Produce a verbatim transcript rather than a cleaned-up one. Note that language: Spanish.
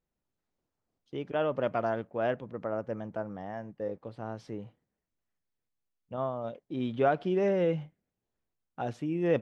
Sí, claro, preparar el cuerpo, prepararte mentalmente, cosas así. No, y yo aquí de, así de